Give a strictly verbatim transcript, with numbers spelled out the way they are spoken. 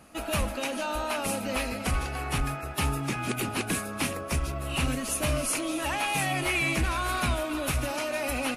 हर सांस मेरी